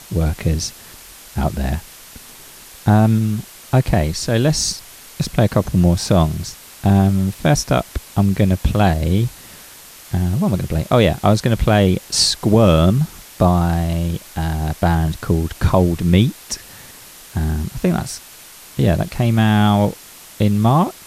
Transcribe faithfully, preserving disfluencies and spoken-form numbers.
workers out there. Um, okay, so let's let's play a couple more songs. Um, first up, I'm going to play... Uh, what am I going to play? Oh yeah, I was going to play Squirm by a band called Cold Meat. Um, I think that's... Yeah, that came out in March.